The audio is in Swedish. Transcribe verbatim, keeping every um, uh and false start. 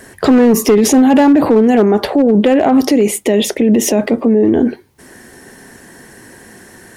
Kommunstyrelsen hade ambitioner om att horder av turister skulle besöka kommunen.